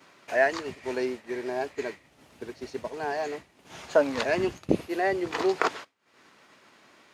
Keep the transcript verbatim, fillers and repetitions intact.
Ayan yung kulay green na yan, pinag, pinagsisibak na, ayan o. Saan yan? Ayan yung, ayan yung blue.